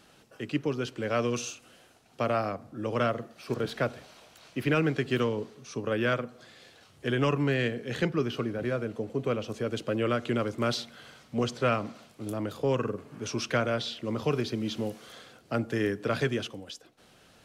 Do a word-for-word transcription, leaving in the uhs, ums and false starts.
equipos desplegados para lograr su rescate. Y finalmente quiero subrayar el enorme ejemplo de solidaridad del conjunto de la sociedad española que una vez más muestra la mejor de sus caras, lo mejor de sí mismo ante tragedias como esta.